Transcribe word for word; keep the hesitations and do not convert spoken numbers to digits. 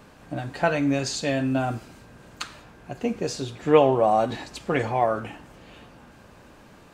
And I'm cutting this in, um, I think this is drill rod. It's pretty hard.